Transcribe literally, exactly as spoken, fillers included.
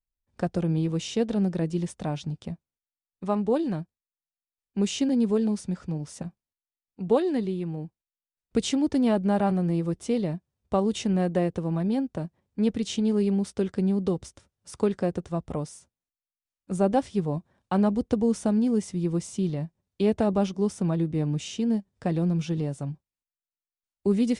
которыми его щедро наградили стражники. «Вам больно?» Мужчина невольно усмехнулся. Больно ли ему? Почему-то ни одна рана на его теле, полученная до этого момента, не причинила ему столько неудобств, сколько этот вопрос. Задав его, она будто бы усомнилась в его силе, и это обожгло самолюбие мужчины каленым железом. Увидев